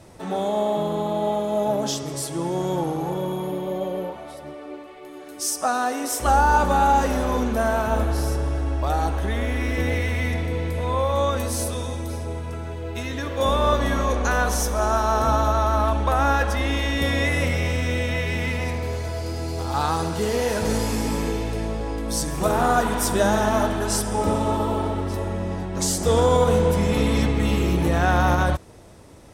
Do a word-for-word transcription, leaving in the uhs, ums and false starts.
мощных звезд, своей славою нас покрыть, о Иисус, и любовью освободи. Ангелы взывают Тебя, Господь, достоин Ты принять